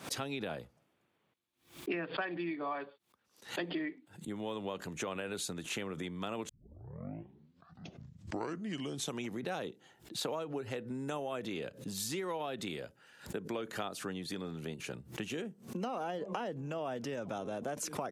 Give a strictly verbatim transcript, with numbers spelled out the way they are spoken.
Tangi Day. Yeah, same to you guys. Thank you. You're more than welcome. John Edison, the chairman of the Manawa. Broden, you learn something every day. So I would had no idea, zero idea, that blow carts were a New Zealand invention. Did you? No, I, I had no idea about that. That's quite